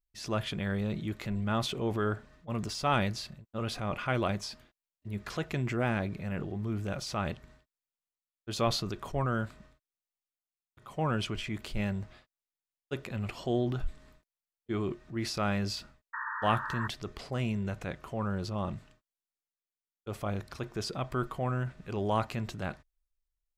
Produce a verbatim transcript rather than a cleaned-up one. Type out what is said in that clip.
selection area, you can mouse over one of the sides and notice how it highlights, and you click and drag and it will move that side. There's also the corner corners which you can click and hold to resize locked into the plane that that corner is on. So if I click this upper corner, it'll lock into that